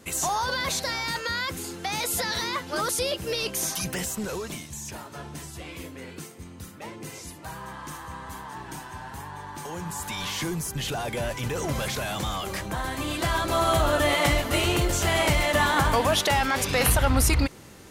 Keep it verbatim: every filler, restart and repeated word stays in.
Obersteiermark bessere Musikmix. Die besten Oldies. Und die schönsten Schlager in der Obersteiermark. Obersteiermarks bessere Musikmix.